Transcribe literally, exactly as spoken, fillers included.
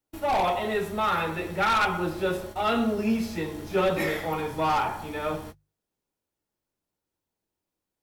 thought in his mind that God was just unleashing judgment on his life, you know?